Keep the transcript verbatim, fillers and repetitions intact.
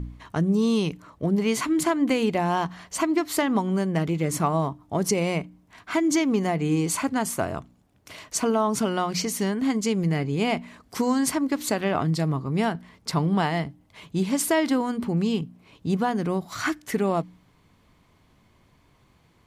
언니, 오늘이 삼삼데이라 삼겹살 먹는 날이라서 어제 한제 미나리 사놨어요. 설렁설렁 씻은 한제 미나리에 구운 삼겹살을 얹어 먹으면 정말 이 햇살 좋은 봄이 입안으로 확 들어와